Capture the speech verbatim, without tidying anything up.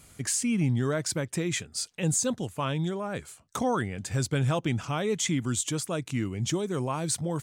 exceeding your expectations, and simplifying your life. Corient has been helping high achievers just like you enjoy their lives more